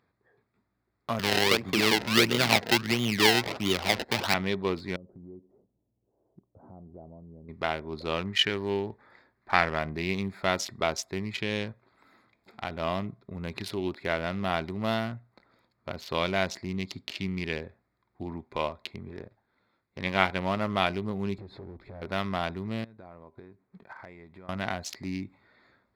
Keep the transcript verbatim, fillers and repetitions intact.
آره یه یه دونه هفته دیگه مونده توی هفته همه بازی ها تو یک همزمان یعنی برگزار میشه و پرونده این فصل بسته میشه. الان اونا که سقوط کردن معلومن و سوال اصلی اینه که کی میره اروپا، کی میره. یعنی قهرمانم معلومه، اونی که سقوط کردن معلومه. در واقع هیجان اصلی